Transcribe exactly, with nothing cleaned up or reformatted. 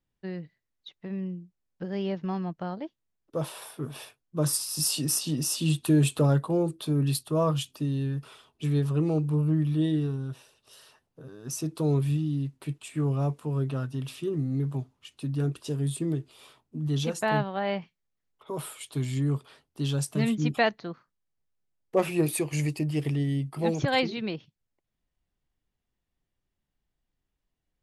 Euh, tu peux me- brièvement m'en parler? Bah, f- f- bah, si, si, si, si je te, je te raconte euh, l'histoire, je t'ai- je vais vraiment brûler euh, euh, cette envie que tu auras pour regarder le film. Mais bon, je te dis un petit résumé. Déjà, C'est c'est un... pas vrai. Oh, je te jure, déjà, c'est un Ne me dis film. pas tout. Bah, bien sûr, je vais te dire les Un grands petit traits. résumé.